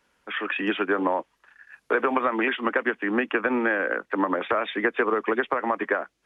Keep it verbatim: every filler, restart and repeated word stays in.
Θα σου εξηγήσω τι εννοώ. Πρέπει όμως να μιλήσουμε κάποια στιγμή και δεν είναι θέμα με εσάς για τις ευρωεκλογές πραγματικά.